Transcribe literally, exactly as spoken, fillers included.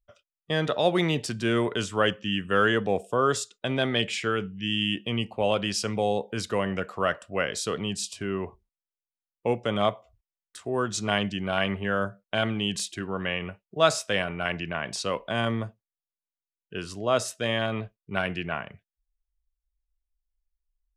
And all we need to do is write the variable first and then make sure the inequality symbol is going the correct way. So it needs to open up towards ninety-nine here. M needs to remain less than ninety-nine. So M is less than ninety-nine.